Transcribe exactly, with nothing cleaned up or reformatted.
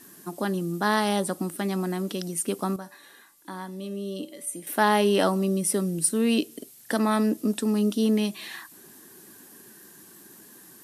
zinakuwa ni mbaya za kumfanya mwanamke ajisikie kwamba uh, mimi sifai au mimi sio mzuri kama mtu mwingine.